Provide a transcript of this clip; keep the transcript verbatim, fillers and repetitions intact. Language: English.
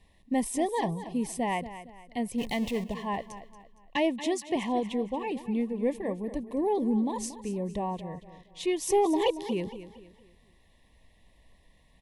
"Messilo," he said, as he entered the hut, "I have just beheld your wife near the river with a girl who must be your daughter. She is so like you."